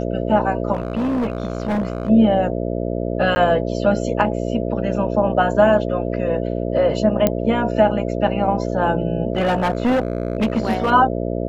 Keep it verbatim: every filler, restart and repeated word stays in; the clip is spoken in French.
tu peux faire un camping qui soit aussi, euh, euh, qui soit aussi accessible pour des enfants en bas âge. Donc, euh, euh, j'aimerais bien faire l'expérience euh, de la nature, mais que ce ouais. soit